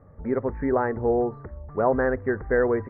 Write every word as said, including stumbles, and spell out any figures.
Beautiful tree-lined holes, well-manicured fairways